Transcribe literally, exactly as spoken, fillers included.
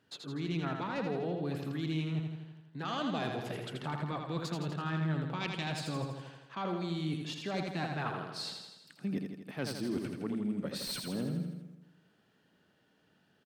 So reading our Bible with reading non-Bible things. We talk about books all the time here on the podcast, so how do we strike that balance? I think it has to do with, what do you mean by swim?